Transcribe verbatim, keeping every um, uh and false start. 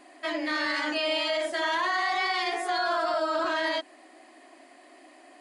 के